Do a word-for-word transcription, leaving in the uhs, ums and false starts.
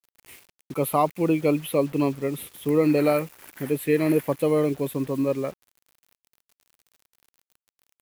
ఇంకా సాపు పొడి కలిపి చల్లుతున్నాం ఫ్రెండ్స్. చూడండి ఎలా అంటే చేను అనేది పచ్చబడడం కోసం తొందరలో.